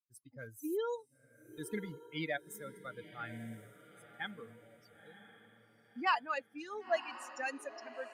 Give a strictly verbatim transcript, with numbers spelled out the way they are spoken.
Just because Feel? there's going to be eight episodes by the time September rolls, right? Yeah, no, I feel like it's done September